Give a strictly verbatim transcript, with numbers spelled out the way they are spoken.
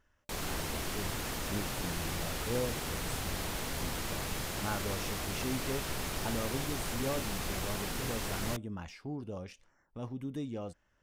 مرداشر پیشه‌ای که علاقه زیادی به رابطه با زنای مشهور داشت و حدود یازده